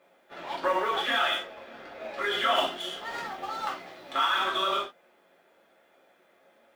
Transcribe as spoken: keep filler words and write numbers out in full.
From Brooks County, Chris Jones. Time was eleven.